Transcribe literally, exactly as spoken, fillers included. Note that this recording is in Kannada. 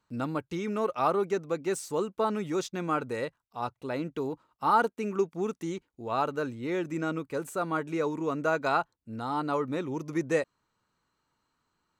ನಮ್ಮ ಟೀಮ್ನೋರ್ ಆರೋಗ್ಯದ್ ಬಗ್ಗೆ ಸ್ವಲ್ಪನೂ ಯೋಚ್ನೆ ಮಾಡ್ದೇ ಆ ಕ್ಲೈಂಟು ಆರ್ ತಿಂಗ್ಳು ಪೂರ್ತಿ ವಾರದಲ್ ಏಳ್ ದಿನನೂ ಕೆಲ್ಸ ಮಾಡ್ಲಿ ಅವ್ರು ಅಂದಾಗ ನಾನ್ ಅವ್ಳ್ ಮೇಲ್ ಉರ್ದ್ಬಿದ್ದೆ.